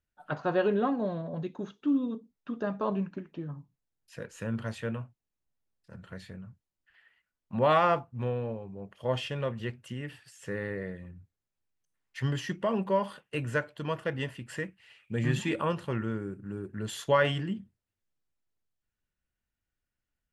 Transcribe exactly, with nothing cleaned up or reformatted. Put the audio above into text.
À travers une langue, on, on découvre tout, tout un pan d'une culture. C'est c'est impressionnant. C'est impressionnant. Moi, mon, mon prochain objectif, c'est... Je ne me suis pas encore exactement très bien fixé, mais je Mhm. suis entre le, le, le Swahili